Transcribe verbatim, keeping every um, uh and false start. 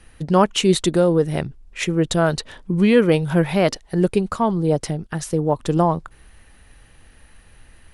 did not choose to go with him, she returned, rearing her head and looking calmly at him as they walked along.